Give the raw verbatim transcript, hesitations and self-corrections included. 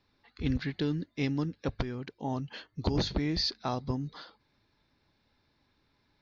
In return, Amon appeared on Ghostface's album,